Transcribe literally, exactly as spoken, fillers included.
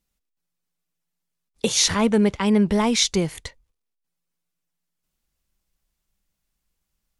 Ich schreibe mit einem Bleistift.